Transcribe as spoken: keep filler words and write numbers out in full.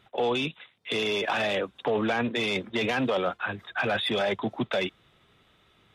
hoy eh, eh, poblan, eh, llegando a la, a, a la ciudad de Cucutay.